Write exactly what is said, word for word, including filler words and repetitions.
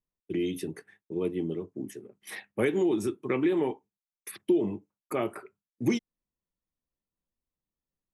рейтинг Владимира Путина. Поэтому проблема в том, как вы